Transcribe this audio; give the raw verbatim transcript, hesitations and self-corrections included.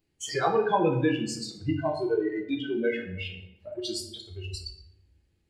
See, I'm going to call it a vision system. He calls it a, a digital measuring machine, right, which is just a vision system.